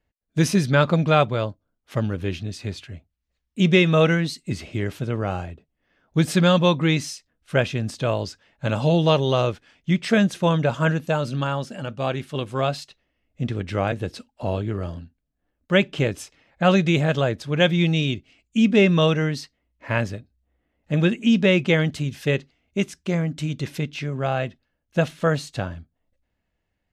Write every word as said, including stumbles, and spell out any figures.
This is Malcolm Gladwell from Revisionist History. eBay Motors is here for the ride. With some elbow grease, fresh installs, and a whole lot of love, you transformed one hundred thousand miles and a body full of rust into a drive that's all your own. Brake kits, L E D headlights, whatever you need, eBay Motors has it. And with eBay Guaranteed Fit, it's guaranteed to fit your ride the first time.